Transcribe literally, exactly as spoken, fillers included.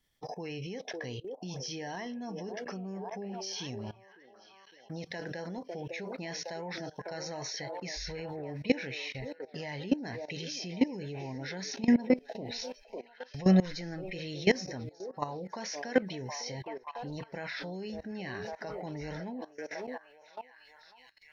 сухой веткой идеально вытканную паутину. Не так давно паучок неосторожно показался из своего убежища, и Алина переселила его на жасминовый куст. Вынужденным переездом паук оскорбился. Не прошло и дня, как он вернулся